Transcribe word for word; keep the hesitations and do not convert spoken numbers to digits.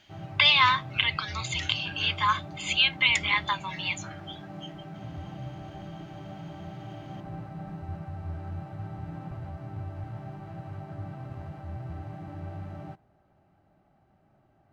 Thea reconoce que Eda siempre le ha dado miedo.